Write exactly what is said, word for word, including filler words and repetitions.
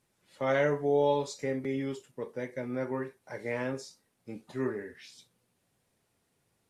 Firewalls can be used to protect a network against intruders.